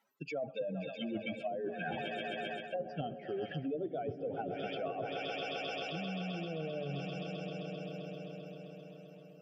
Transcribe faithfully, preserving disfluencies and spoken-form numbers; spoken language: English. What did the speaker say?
the job then that you would be fired now. That's not true, because the other guy still has the job.